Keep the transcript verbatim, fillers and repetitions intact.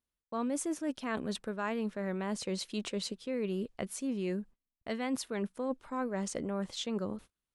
While Missus LeCount was providing for her master's future security at Seaview, events were in full progress at North Shingle.